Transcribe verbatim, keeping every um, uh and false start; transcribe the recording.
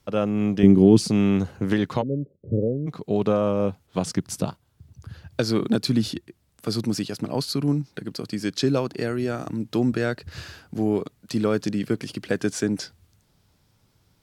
dann den großen Willkommenstrunk oder was gibt's da? Also natürlich versucht man sich erstmal auszuruhen. Da gibt es auch diese Chill-Out-Area am Domberg, wo die Leute, die wirklich geplättet sind,